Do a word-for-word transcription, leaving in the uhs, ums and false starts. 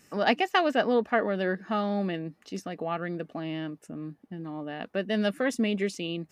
well, I guess that was that little part where they're home and she's like watering the plants and, and all that. But then the first major scene